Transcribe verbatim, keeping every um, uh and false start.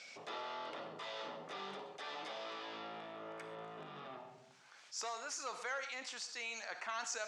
So this is a very interesting uh, concept